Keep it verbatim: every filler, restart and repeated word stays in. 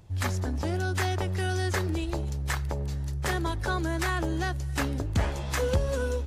Just a little baby girl is in need. Am I coming out of left field? Ooh.